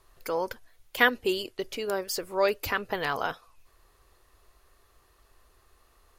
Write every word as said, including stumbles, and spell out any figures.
Titled "Campy: The Two Lives of Roy Campanella".